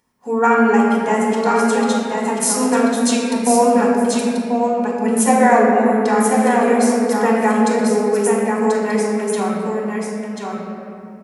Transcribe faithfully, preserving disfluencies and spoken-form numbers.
who run like a desert ostrich that soon reach the pole, not reach the pole, but when several more dark figures spread out to the corners and enjoy corners and enjoy.